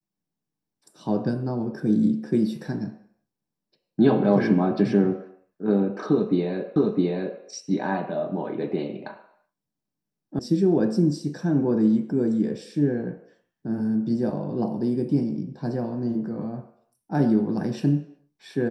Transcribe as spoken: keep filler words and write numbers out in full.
好的，那我可以可以去看看。你有没有什对，么就是呃特别特别喜爱的某一个电影啊？呃其实我近期看过的一个也是，嗯、比较老的一个电影，它叫那个《爱有来生》，